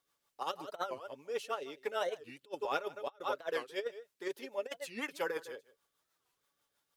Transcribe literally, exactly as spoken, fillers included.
આ દુકાન હંમેશા એકના એક ગીતો વારંવાર વગાડે છે, તેથી મને ચીડ ચડે છે.